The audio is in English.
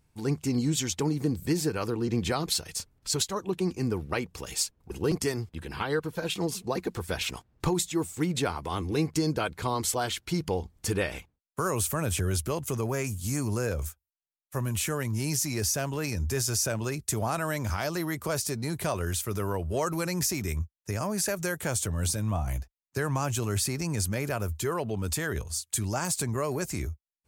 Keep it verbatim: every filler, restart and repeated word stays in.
LinkedIn users don't even visit other leading job sites. So start looking in the right place. With LinkedIn, you can hire professionals like a professional. Post your free job on linkedin dot com slash people today. Burrow's furniture is built for the way you live. From ensuring easy assembly and disassembly to honoring highly requested new colors for their award-winning seating, they always have their customers in mind. Their modular seating is made out of durable materials to last and grow with you.